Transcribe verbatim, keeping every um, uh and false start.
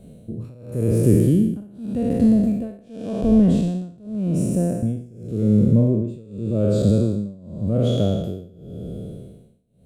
charakterystyki. Ideę mówi także o pomyśle na to miejsce, miejsce, w którym mogłyby się odbywać zarówno warsztaty,